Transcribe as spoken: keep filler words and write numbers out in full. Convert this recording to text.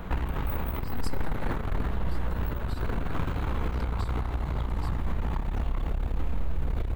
sense cap necessitat de Barcelona.